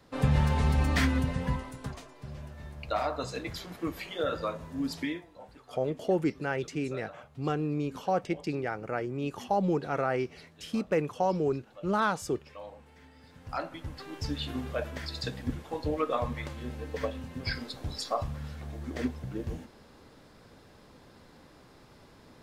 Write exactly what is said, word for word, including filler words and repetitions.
das N X fünf null vier sein U S B ของโควิด สิบเก้า เนี่ยมันมีข้อเท็จจริงอย่างไรมีข้อมูลอะไรที่เป็นข้อมูลล่าสุด Anbieten tut sich im dreihundertfünfzig Zentimeter-Konsole, da haben wir hier in dem Bereich ein wunderschönes großes Fach, wo wir ohne Probleme